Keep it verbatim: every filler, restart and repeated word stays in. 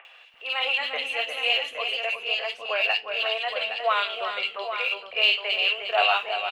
Imagínate si así eres ahorita aquí en la escuela, imagínate cuando te toque tener un trabajo